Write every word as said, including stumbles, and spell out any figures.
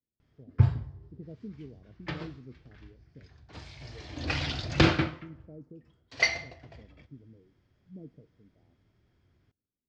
对，because I think you're right. I think those are the caveats that team focus, that's the problem, to the move. No question about it.